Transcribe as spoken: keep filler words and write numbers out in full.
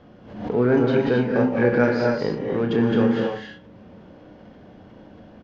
Oran chicken, paprikas, and Rogan Josh.